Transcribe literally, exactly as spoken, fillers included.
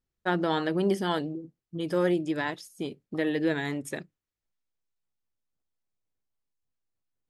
Madonna, quindi sono genitori diversi delle due mense.